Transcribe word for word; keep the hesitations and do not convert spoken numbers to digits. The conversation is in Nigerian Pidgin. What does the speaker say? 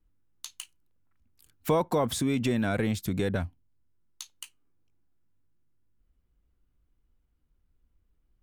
Four cups wey join arrange together.